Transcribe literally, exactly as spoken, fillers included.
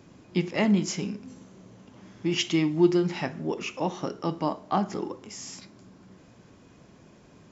if anything, which they wouldn't have watched or heard about otherwise.